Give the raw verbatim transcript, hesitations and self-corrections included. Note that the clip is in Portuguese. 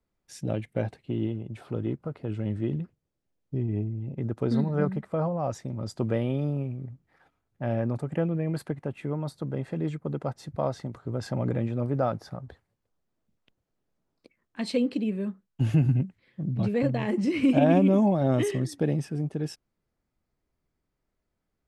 cidade perto aqui de Floripa, que é Joinville. E, e depois vamos ver o que Uhum. que vai rolar, assim. Mas tô bem. É, não tô criando nenhuma expectativa, mas tô bem feliz de poder participar, assim, porque vai ser uma grande novidade, sabe? Achei incrível, de Bacana. verdade. É, não, é, são experiências interessantes.